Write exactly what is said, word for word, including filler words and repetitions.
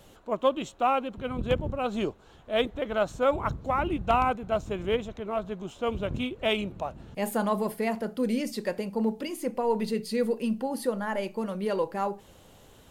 por todo o estado e, por que não dizer, para o Brasil. É a integração, a qualidade da cerveja que nós degustamos aqui é ímpar. Essa nova oferta turística tem como principal objetivo impulsionar a economia local.